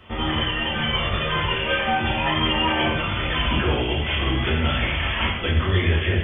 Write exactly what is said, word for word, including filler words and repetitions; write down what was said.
Gold through the night. The greatest hits.